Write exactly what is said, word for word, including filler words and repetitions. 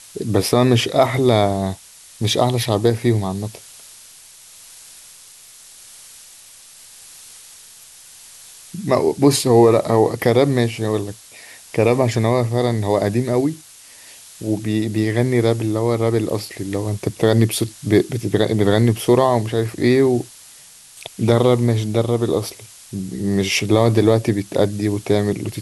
بس انا مش احلى مش احلى شعبية فيهم عامة. ما- بص، هو لا، هو كراب ماشي هقول لك. كراب عشان هو فعلا هو قديم قوي، وبيغني راب اللي هو الراب الاصلي، اللي هو انت بتغني بصوت، ب- بتتغني بتغني بسرعة ومش عارف ايه و... ده الراب، مش ده الراب الاصلي. مش اللي هو دلوقتي بتأدي وتعمل